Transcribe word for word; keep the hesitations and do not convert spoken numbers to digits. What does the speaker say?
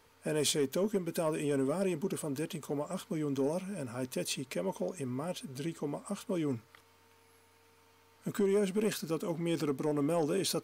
N E C Token betaalde in januari een boete van dertien komma acht miljoen dollar en Hitachi Chemical in maart drie komma acht miljoen. Een curieus bericht dat ook meerdere bronnen melden is dat